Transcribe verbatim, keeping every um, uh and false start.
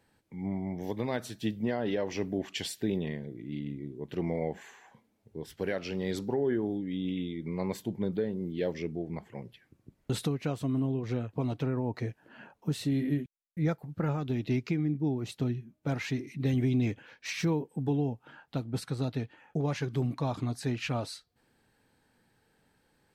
В одинадцятій дня я вже був в частині і отримував спорядження і зброю, і на наступний день я вже був на фронті. З того часу минуло вже понад три роки. Ось як пригадуєте, яким він був ось той перший день війни? Що було, так би сказати, у ваших думках на цей час?